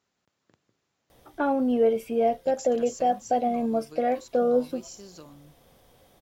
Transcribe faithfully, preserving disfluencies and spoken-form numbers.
A Universidad Católica para demostrar todo su